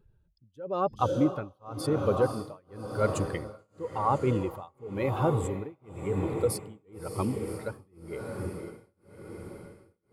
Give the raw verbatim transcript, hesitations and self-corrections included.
جب آپ اپنی تنخواہ سے بجٹ متعین کر چکیں تو آپ ان لفافوں میں ہر زمرے کے لیے مختص کی گئی رقم رکھ دیں گے۔